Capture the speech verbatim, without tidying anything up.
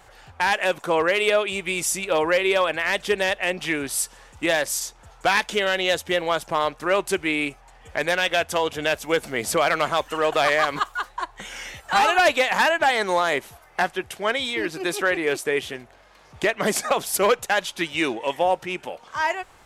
at Evco Radio, E V C O Radio, and at Jeanette and Juice. Yes, back here on E S P N West Palm, thrilled to be. And then I got told Jeanette's with me, so I don't know how thrilled I am. How did I get? How did I in life, after twenty years at this radio station, get myself so attached to you, of all people? I don't